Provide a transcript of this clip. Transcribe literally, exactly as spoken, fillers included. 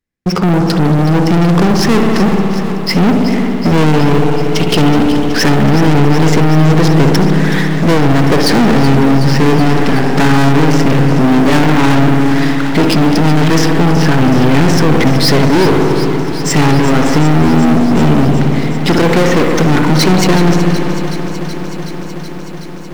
como tú no tienes el concepto, ¿sí? de, de que, o sea, no debemos tener un respeto de una persona, debemos ser maltratados, ser cuidados, de que no tenemos responsabilidad sobre un ser vivo. O sea, lo hacen, eh, yo creo que es tomar conciencia de